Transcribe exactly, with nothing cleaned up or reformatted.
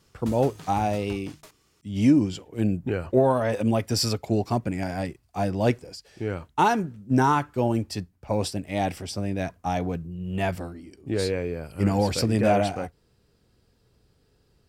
promote, I use, and yeah. or I, I'm like, this is a cool company. I, I I like this. Yeah. I'm not going to post an ad for something that I would never use. Yeah, yeah, yeah. I you know, or something that I,